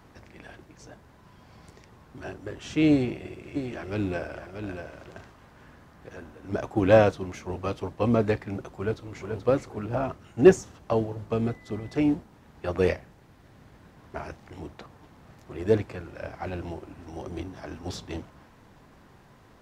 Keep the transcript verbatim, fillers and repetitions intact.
قالت لي لا الإنسان ماشي يعمل يعمل المأكولات والمشروبات، ربما ذاك المأكولات والمشروبات كلها نصف أو ربما الثلثين يضيع مع المدة. ولذلك على المؤمن على المسلم